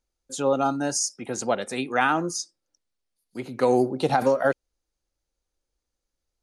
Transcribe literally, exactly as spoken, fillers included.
Switzerland on this because what it's eight rounds. We could go. We could have our